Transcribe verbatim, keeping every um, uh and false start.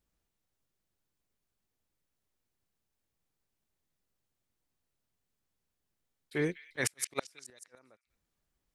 Sí, esas clases ya quedan